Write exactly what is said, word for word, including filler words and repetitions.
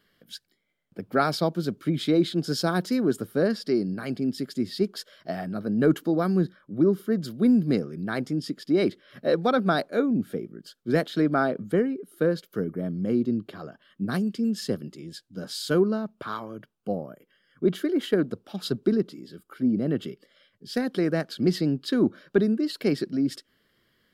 The Grasshoppers Appreciation Society was the first in nineteen sixty-six. Uh, another notable one was Wilfrid's Windmill in nineteen sixty-eight. Uh, one of my own favourites was actually my very first programme made in colour, nineteen seventies The Solar-Powered Boy, which really showed the possibilities of clean energy. Sadly, that's missing too, but in this case at least,